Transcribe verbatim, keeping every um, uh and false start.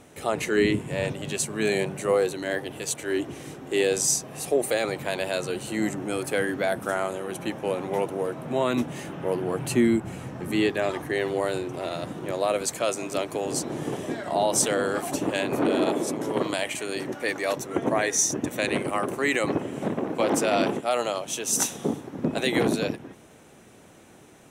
country, and he just really enjoys American history. He has, his whole family kind of has a huge military background. There was people in World War One, World War Two, the Vietnam, the Korean War, and uh, you know, a lot of his cousins, uncles, all served, and uh, some of them actually paid the ultimate price defending our freedom. But uh, I don't know, it's just, I think it was a